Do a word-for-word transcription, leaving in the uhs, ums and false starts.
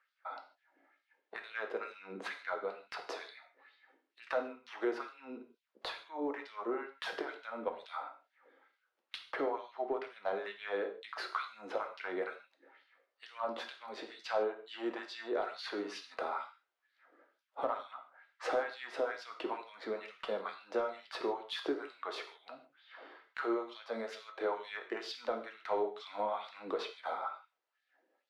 얘들에 드는 생각은 첫째, 일단 북에서는 최고 리더를 추대한다는 겁니다. 투표와 후보들의 날림에 익숙한 사람들에게는 이러한 추대 방식이 잘 이해되지 않을 수 있습니다. 허나 사회주의 사회에서 기본 방식은 이렇게 만장일치로 추대되는 것이고 그 과정에서 대우의 일심 단계를 더욱 강화하는 것입니다.